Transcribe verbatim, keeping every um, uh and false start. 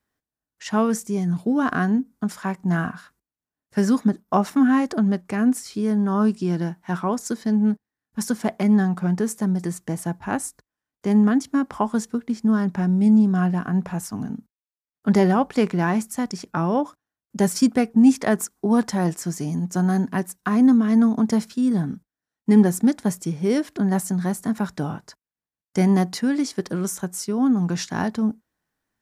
Schau es dir in Ruhe an und frag nach. Versuch mit Offenheit und mit ganz viel Neugierde herauszufinden, was du verändern könntest, damit es besser passt, denn manchmal braucht es wirklich nur ein paar minimale Anpassungen. Und erlaub dir gleichzeitig auch, das Feedback nicht als Urteil zu sehen, sondern als eine Meinung unter vielen. Nimm das mit, was dir hilft, und lass den Rest einfach dort. Denn natürlich wird Illustration und Gestaltung